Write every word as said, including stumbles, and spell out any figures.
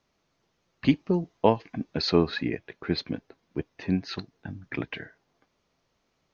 People often associate Christmas with tinsel and glitter.